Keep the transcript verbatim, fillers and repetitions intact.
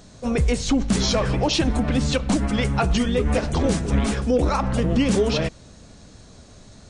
Mais essoufflé, enchaîne couplet sur couplet, adieu les terres troublées. Mon rap les dérange.